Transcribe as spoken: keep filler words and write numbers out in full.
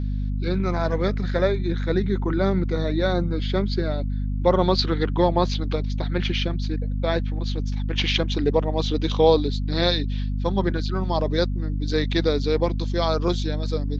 لان العربيات الخليجي الخليجي كلها متهيئه ان الشمس يعني بره مصر غير جوه مصر. انت ما تستحملش الشمس، انت قاعد في مصر ما تستحملش الشمس اللي بره مصر دي خالص نهائي. فهم بينزلوا لهم عربيات من- زي كده، زي برضه في روسيا مثلا